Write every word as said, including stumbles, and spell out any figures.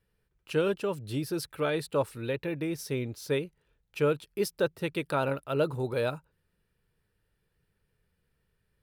church of Jesus Christ of letter Day Saints से church इस तथ्य के कारण अलग हो गया